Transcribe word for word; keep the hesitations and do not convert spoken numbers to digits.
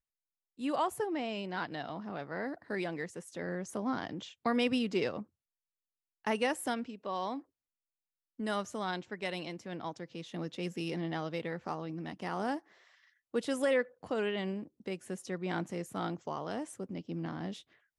You also may not know, however, her younger sister, Solange, or maybe you do. I guess some people know of Solange for getting into an altercation with Jay-Z in an elevator following the Met Gala, which is later quoted in Big Sister Beyonce's song Flawless with Nicki Minaj.